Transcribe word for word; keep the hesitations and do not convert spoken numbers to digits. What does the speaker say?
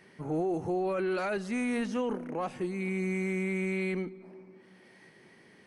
هو هو العزيز الرحيم.